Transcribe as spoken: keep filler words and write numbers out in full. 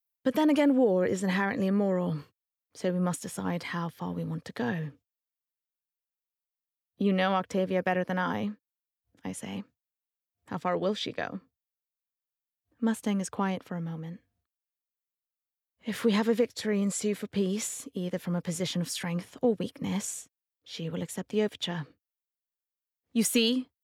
But then again, war is inherently immoral, so we must decide how far we want to go. You know Octavia better than I, I say. How far will she go? Mustang is quiet for a moment. If we have a victory and sue for peace, either from a position of strength or weakness, she will accept the overture. You see,